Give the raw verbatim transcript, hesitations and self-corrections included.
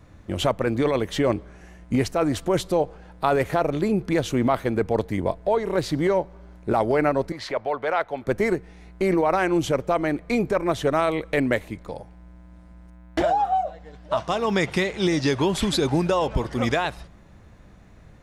Aprendió la lección y está dispuesto a dejar limpia su imagen deportiva. Hoy recibió la buena noticia, volverá a competir y lo hará en un certamen internacional en México. A Palomeque le llegó su segunda oportunidad.